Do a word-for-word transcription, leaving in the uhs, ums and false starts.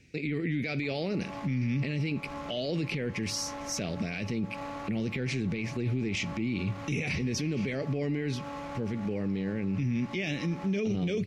You you got to be all in it. Mm-hmm. And I think all the characters sell that. I think, and all the characters are basically who they should be. Yeah. And this, you know, Boromir's perfect Boromir, and mm-hmm. yeah, and no um, no